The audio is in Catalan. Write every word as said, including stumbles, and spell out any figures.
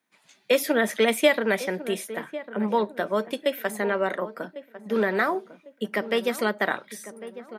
És una església renaixentista, amb volta gòtica i façana barroca, d'una nau i capelles laterals.